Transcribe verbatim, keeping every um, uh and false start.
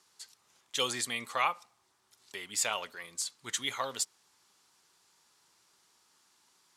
Josie's main crop, baby salad greens, which we harvest